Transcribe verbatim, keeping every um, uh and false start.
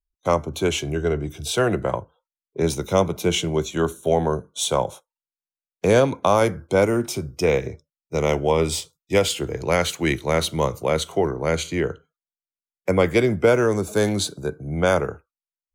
competition you're going to be concerned about is the competition with your former self. Am I better today than I was yesterday, last week, last month, last quarter, last year? Am I getting better on the things that matter?